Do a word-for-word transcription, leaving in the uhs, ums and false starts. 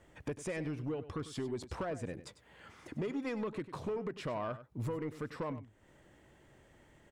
that Sanders will pursue as president. Maybe they look at Klobuchar voting for Trump